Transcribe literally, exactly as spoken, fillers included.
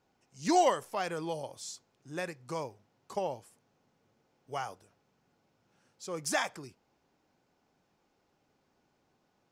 Your fighter lost. Let it go. Cough. Wilder. So exactly.